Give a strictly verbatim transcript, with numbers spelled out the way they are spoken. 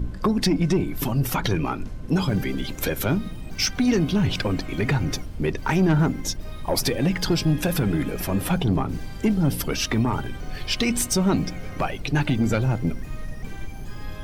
Gute Idee von Fackelmann. Noch ein wenig Pfeffer? Spielend leicht und elegant. Mit einer Hand. Aus der elektrischen Pfeffermühle von Fackelmann. Immer frisch gemahlen. Stets zur Hand bei knackigen Salaten